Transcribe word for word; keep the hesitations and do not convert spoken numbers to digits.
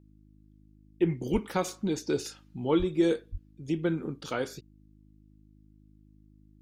Im Brutkasten ist es mollige siebenunddreißig.